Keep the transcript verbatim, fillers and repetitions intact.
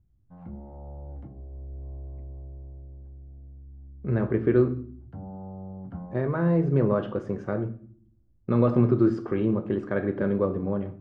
Não, eu prefiro. É mais melódico assim, sabe? Não gosto muito do Scream, aqueles caras gritando igual demônio.